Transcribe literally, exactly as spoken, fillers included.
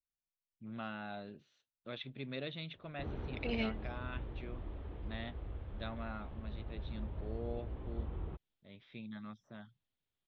Mas eu acho que primeiro a gente começa assim a fazer uma É, cardio, né? Dar uma, uma ajeitadinha no corpo, enfim, na nossa.